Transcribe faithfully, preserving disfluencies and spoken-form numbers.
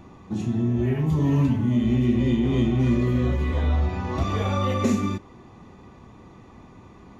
주님